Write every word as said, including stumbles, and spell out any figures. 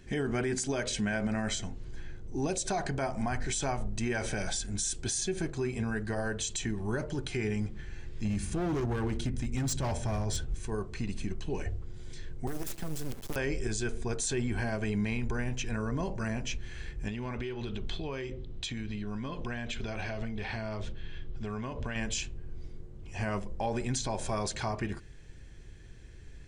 Hey everybody, it's Lex from Admin Arsenal. Let's talk about Microsoft D F S, and specifically in regards to replicating the folder where we keep the install files for P D Q deploy. Where this comes into play is if, let's say, you have a main branch and a remote branch, and you want to be able to deploy to the remote branch without having to have the remote branch have all the install files copied.